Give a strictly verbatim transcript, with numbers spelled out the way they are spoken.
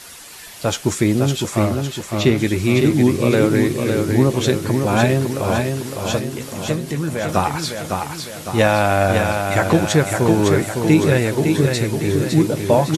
der skulle findes, der skulle findes og tjekke det hele ud og lave det hundrede procent compliant, og så det vil være rart, rart. Jeg er god til at få idéer, jeg er god til at tænke ud af boksen.